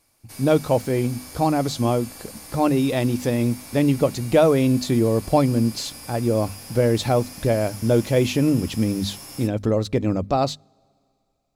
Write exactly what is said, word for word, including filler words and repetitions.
no coffee, can't have a smoke, can't eat anything. Then you've got to go into your appointments at your various healthcare location, which means, you know, for a lot of us getting on a bus.